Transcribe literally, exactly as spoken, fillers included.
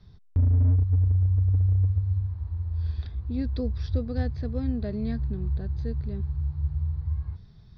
ютуб что брать с собой на дальняк на мотоцикле